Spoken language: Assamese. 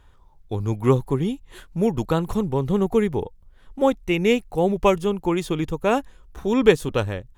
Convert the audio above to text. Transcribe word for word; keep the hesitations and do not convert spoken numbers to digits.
অনুগ্ৰহ কৰি মোৰ দোকানখন বন্ধ নকৰিব। মই তেনেই কম উপাৰ্জন কৰি চলি থকা ফুল বেচোঁতাহে।